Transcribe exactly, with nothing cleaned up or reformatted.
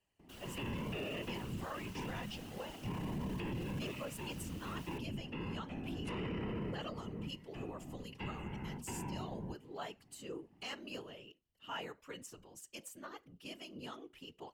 in a very tragic way, because it's not giving young people, let alone people who are fully grown and still would like to emulate higher principles, it's not giving young people